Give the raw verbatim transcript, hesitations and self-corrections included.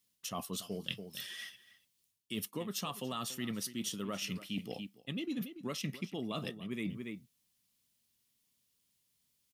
was holding. If Gorbachev allows freedom of speech to the Russian people, and maybe the Russian people love it, maybe they, maybe they